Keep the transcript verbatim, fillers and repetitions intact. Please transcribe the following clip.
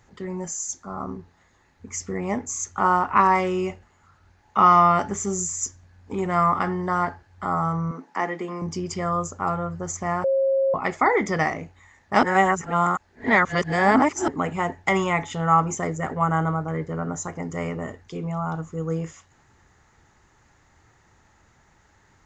during this um, experience. Uh, I, uh, this is, you know, I'm not um, editing details out of this fast. I farted today. That was not, I like had any action at all besides that one enema that I did on the second day that gave me a lot of relief.